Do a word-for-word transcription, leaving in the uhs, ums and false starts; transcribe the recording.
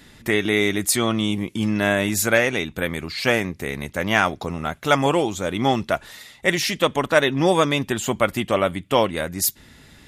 Le elezioni in Israele, il premier uscente Netanyahu, con una clamorosa rimonta, è riuscito a portare nuovamente il suo partito alla vittoria,